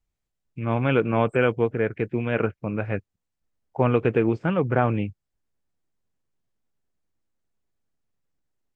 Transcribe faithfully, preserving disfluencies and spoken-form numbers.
No me lo, no te lo puedo creer que tú me respondas eso. Con lo que te gustan los brownies.